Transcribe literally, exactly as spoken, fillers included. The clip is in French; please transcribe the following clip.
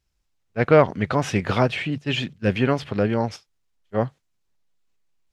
D'accord, mais quand c'est gratuit, tu sais, ju- de la violence pour de la violence, tu vois?